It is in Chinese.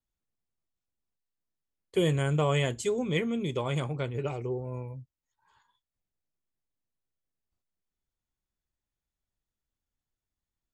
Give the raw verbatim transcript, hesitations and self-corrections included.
对，男导演几乎没什么女导演，我感觉大陆。嗯